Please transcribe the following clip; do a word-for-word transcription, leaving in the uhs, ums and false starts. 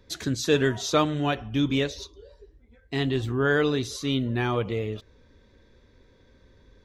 It's considered somewhat dubious and is rarely seen nowadays.